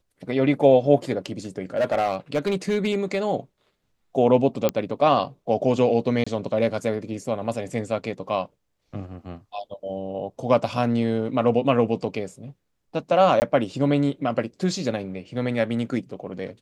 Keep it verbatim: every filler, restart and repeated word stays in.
なんかよりこう法規制が厳しいというか、だから逆に ツービー 向けのこうロボットだったりとか、こう工場オートメーションとかで活躍できそうなまさにセンサー系とか、うんうんうん、あのー小型搬入、まあロボ、まあ、ロボット系ですね。だったら、やっぱり日の目に、まあ、やっぱり ツーシー じゃないんで、日の目に浴びにくいところで、